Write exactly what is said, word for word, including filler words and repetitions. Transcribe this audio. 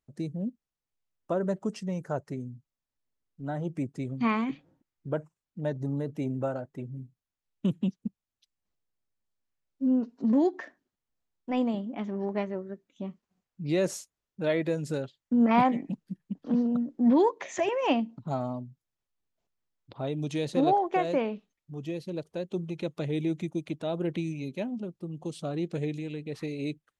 खाती हूँ पर मैं कुछ नहीं खाती हूँ, ना ही पीती हूँ, है। बट मैं दिन में तीन बार आती हूँ। हम्म, भूख। नहीं नहीं, ऐसे भूख ऐसे हो सकती है। Yes, right answer. मैं हम्म, भूख सही में। हाँ भाई, मुझे ऐसे वो लगता है, कैसे? मुझे ऐसे लगता है तुमने क्या पहेलियों की कोई किताब रटी हुई है क्या? मतलब तुमको सारी पहेलियां लाइक ऐसे एक